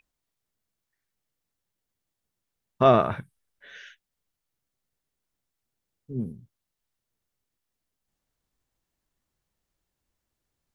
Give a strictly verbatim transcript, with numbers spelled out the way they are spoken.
はい。うん。